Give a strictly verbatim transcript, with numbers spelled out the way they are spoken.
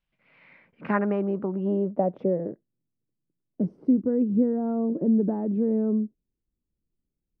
It kind of made me believe that you're a superhero in the bedroom.